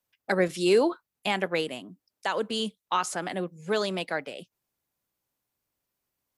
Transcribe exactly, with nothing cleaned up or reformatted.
a review and a rating. That would be awesome. And it would really make our day.